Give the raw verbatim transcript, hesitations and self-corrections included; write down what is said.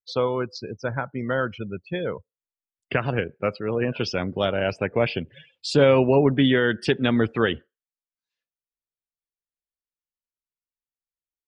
So it's it's a happy marriage of the two. Got it. That's really interesting. I'm glad I asked that question. So what would be your tip number three?